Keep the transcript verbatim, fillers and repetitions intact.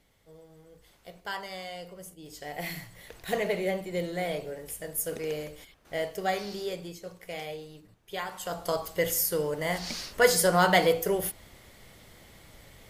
Mm, è pane, come si dice? Pane per i denti dell'ego, nel senso che eh, tu vai lì e dici ok, piaccio a tot persone, poi ci sono, vabbè, le truffe